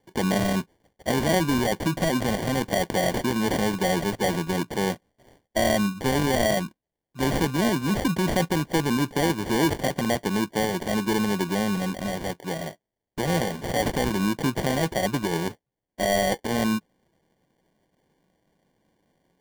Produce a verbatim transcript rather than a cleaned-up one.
the man. And Randy, uh, two times in a hundred pack that, I've given those guys, those guys are great too. And they, uh, they said, yeah, you should do something for the new players. You're always talking about the new players, trying to get them into the game, and, and I was like, uh, yeah, so I started a YouTube channel, Tabby Goes, uh, and